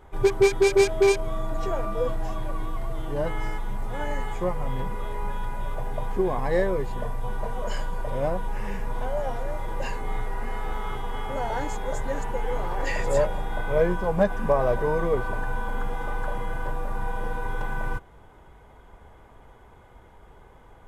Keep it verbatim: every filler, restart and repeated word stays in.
Jak? شو حامل؟ شو حياة ولا شيء؟ ها؟ لا عايش بس نستنى. رايي تومت بالا جوروش.